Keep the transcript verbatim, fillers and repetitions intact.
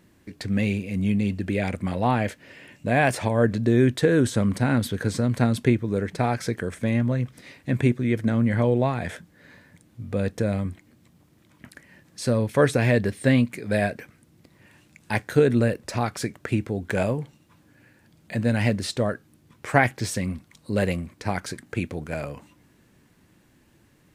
to me and you need to be out of my life, that's hard to do too sometimes, because sometimes people that are toxic are family and people you've known your whole life. But um, so first I had to think that I could let toxic people go, and then I had to start practicing letting toxic people go.